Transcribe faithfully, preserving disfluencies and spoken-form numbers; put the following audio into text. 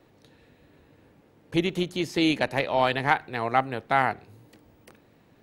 พี ที ที จี ซี กับไทยออยล์นะครับแนวรับแนวต้าน